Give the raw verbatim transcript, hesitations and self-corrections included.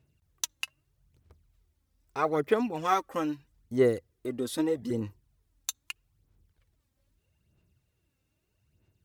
Awɔtwe mbɔ ho akron yɛ aduoson abien.